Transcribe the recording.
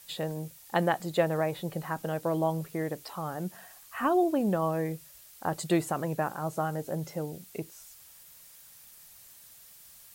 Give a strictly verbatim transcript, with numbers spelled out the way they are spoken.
and that degeneration can happen over a long period of time, how will we know uh, to do something about Alzheimer's until it's